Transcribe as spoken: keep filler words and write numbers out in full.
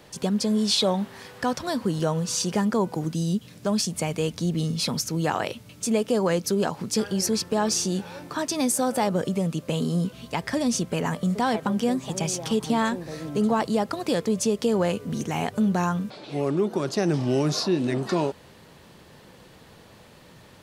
一点钟以上，交通的费用、时间和距离，拢是在地居民上需要的。这个计划主要负责医师是表示，看诊的所在无一定伫病院，也可能是病人因兜的房间或者是客厅。另外，伊也讲到对这个计划未来的愿望。我如果这样的模式能够